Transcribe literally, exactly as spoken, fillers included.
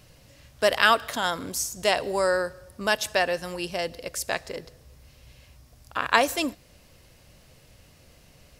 but outcomes that were much better than we had expected. I think